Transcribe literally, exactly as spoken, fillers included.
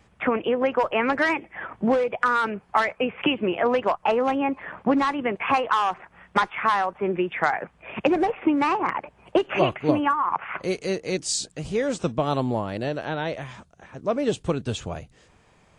to an illegal immigrant would, um, or excuse me, illegal alien would not even pay off my child's in vitro. And it makes me mad. It ticks look, look, me off. It, it, it's here's the bottom line, and and I let me just put it this way: